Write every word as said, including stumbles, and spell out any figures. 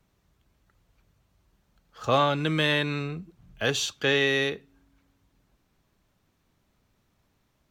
خانم عشق